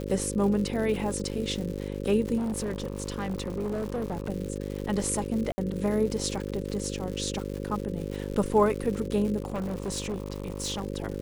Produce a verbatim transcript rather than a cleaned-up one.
This momentary hesitation gave the insurgents time to reload their weapons, and a second and very destructive discharge struck the company before it could regain the corner of the street, its shelter.